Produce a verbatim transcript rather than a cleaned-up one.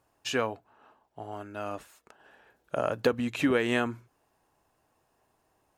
show on uh, uh, W Q A M.